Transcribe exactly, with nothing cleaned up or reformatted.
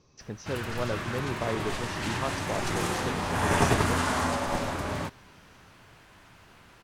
It's considered one of many biodiversity hotspots where the state is